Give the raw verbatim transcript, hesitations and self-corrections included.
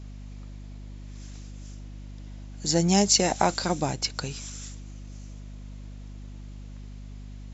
занятия акробатикой